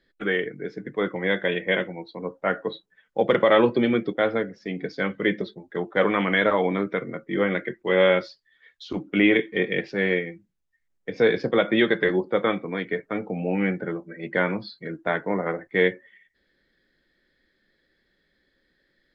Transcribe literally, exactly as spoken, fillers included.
de, de ese tipo de comida callejera como son los tacos, o prepararlos tú mismo en tu casa sin que sean fritos, como que buscar una manera o una alternativa en la que puedas suplir eh, ese, ese, ese platillo que te gusta tanto, ¿no? Y que es tan común entre los mexicanos, el taco, la verdad es que